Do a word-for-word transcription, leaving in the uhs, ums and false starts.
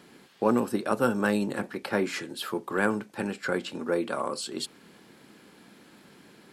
One of the other main applications for ground-penetrating radars is